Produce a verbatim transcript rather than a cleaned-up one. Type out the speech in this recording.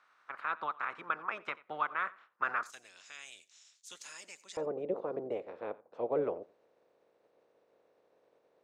การฆ่าตัวตายที่มันไม่เจ็บปวดนะมานำเสนอให้สุดท้ายเด็กผู้ชายคนนี้ด้วยความเป็นเด็กอะครับเขาก็หลง